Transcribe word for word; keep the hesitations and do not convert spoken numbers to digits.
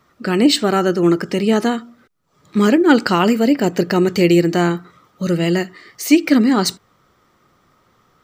கணேஷ் வராதது உனக்கு தெரியாதா? மறுநாள் காலை வரை காத்திருக்காம தேடியிருந்தா ஒருவேளை சீக்கிரமே ஹாஸ்பி